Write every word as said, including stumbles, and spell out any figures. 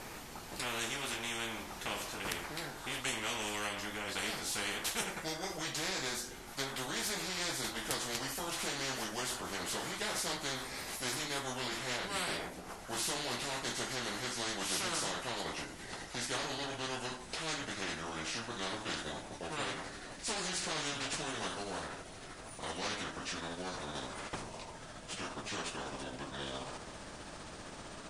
No, he wasn't even tough today. Yeah. He's being mellow around you guys. I hate to say it. Well, what we did is, the, the reason he is is because when we first came in, we whispered him. So he got something that he never really had right. before, with someone talking to him in his language of sure. his psychology. He's got a little bit of a tiny behavior issue, but not a big one. Okay? Right. So he's kind of in between, like, all right, I like it, but you know what? I'm going to stick my chest out a little bit more.